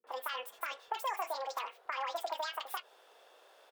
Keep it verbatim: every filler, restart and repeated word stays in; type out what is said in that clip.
Police sirens. Sorry, we're still associating with each other, by the way, just because the accent is so...